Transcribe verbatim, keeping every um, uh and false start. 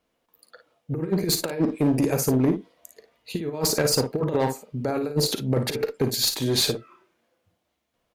During his time in the Assembly, he was a supporter of balanced budget legislation.